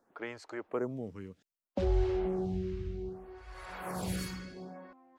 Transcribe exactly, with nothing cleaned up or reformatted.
українською перемогою.